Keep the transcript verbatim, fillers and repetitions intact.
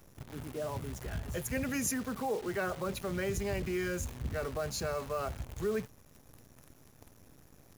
we can get all these guys. It's going to be super cool. We got a bunch of amazing ideas. We got a bunch of uh, really